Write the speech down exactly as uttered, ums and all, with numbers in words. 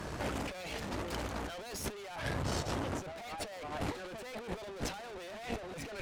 Okay, now that's the, uh, it's the pet tag. Now the tag we've got on the tail there is going to